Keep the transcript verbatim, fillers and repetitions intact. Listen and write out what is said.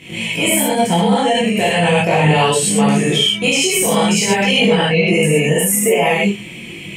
İnsanın tamamen bitlenen kaynağı oluşturmaktadır. Yeşil soğan içeren elementleri detayını siz eğer